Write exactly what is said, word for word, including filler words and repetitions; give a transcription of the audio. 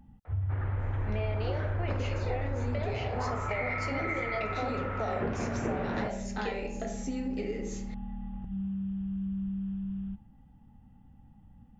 Many of which are variations of their two-minute counterpart as I assume it is.